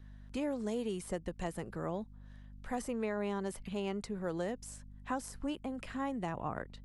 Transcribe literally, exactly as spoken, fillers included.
"Dear lady," said the peasant girl, pressing Mariana's hand to her lips, "how sweet and kind thou art!